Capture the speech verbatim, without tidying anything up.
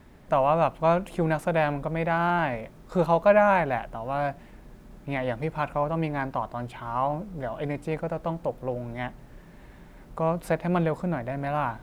แต่ว่าแบบก็คิวนักแสดงมันก็ไม่ได้คือเขาก็ได้แหละแต่ว่าเนี่ยอย่างพี่พัดเขาต้องมีงานต่อตอนเช้าเดี๋ยว energy ก็จะต้องตกลงเงี้ยก็เซตให้มันเร็วขึ้นหน่อยได้ไหมล่ะ